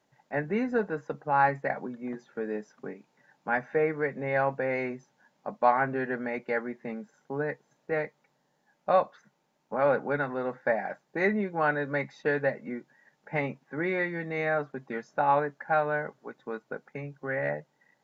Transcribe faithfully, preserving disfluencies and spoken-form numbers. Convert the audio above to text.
And these are the supplies that we used for this week. My favorite nail base, a bonder to make everything slick, stick. Oops, well, it went a little fast. Then you want to make sure that you paint three of your nails with your solid color, which was the pink red.